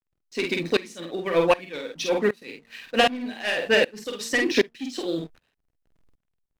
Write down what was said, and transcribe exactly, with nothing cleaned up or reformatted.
taking place in, over a wider geography. But I mean, uh, the, the sort of centripetal